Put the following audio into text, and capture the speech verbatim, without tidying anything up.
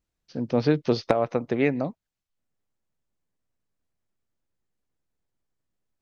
Entonces, pues está bastante bien, ¿no?